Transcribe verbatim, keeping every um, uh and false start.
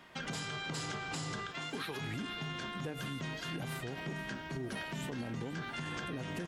Aujourd'hui, David Lafort pour son album La tête